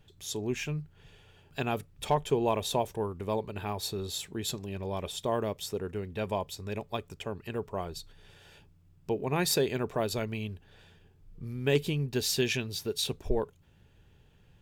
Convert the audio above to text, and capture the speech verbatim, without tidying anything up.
solution. And I've talked to a lot of software development houses recently and a lot of startups that are doing DevOps, and they don't like the term enterprise. But when I say enterprise, I mean making decisions that support